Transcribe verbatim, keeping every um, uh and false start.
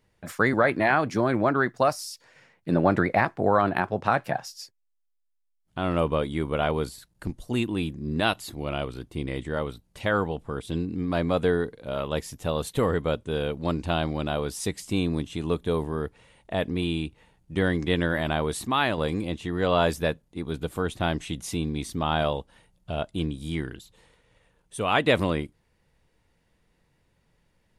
free right now. Join Wondery Plus in the Wondery app or on Apple Podcasts. I don't know about you, but I was completely nuts when I was a teenager. I was a terrible person. My mother uh, likes to tell a story about the one time when I was sixteen, when she looked over at me during dinner and I was smiling, and she realized that it was the first time she'd seen me smile uh, in years. So I definitely